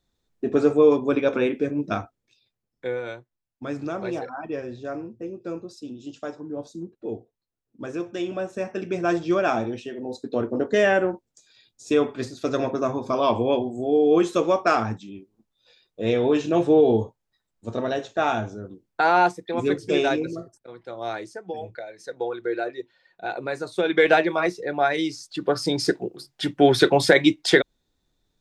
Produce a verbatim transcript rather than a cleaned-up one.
Depois eu vou, vou ligar para ele e perguntar. Aham. Mas na Mas minha é área já não tenho tanto assim. A gente faz home office muito pouco. Mas eu tenho uma certa liberdade de horário. Eu chego no escritório quando eu quero. Se eu preciso fazer alguma coisa na rua, eu falo, ó, vou, vou, hoje só vou à tarde. É, hoje não vou. Vou trabalhar de casa. Ah, você tem uma Mas eu flexibilidade nessa tenho... questão, então. Ah, isso é bom, cara. Isso é bom, liberdade. Ah, mas a sua liberdade é mais, é mais tipo assim, você, tipo, você consegue chegar